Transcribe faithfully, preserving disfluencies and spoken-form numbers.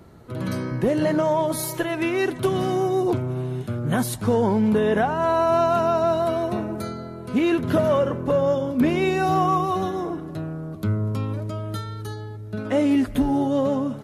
Delle nostre virtù nasconderà il corpo mio e il tuo.